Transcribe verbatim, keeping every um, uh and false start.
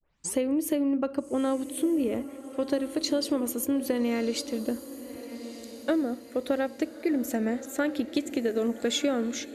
Sevimli sevimli bakıp onu avutsun diye fotoğrafı çalışma masasının üzerine yerleştirdi. Ama fotoğraftaki gülümseme sanki gitgide donuklaşıyormuş,